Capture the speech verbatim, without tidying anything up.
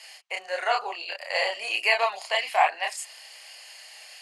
ان الرجل ليه اجابة مختلفة عن نفس